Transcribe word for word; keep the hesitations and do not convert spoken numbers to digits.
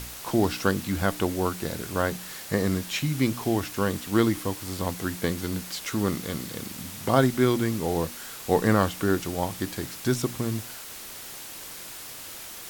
core strength, you have to work at it, right? And, and achieving core strength really focuses on three things, and it's true in, in, in bodybuilding or or in our spiritual walk. It takes discipline,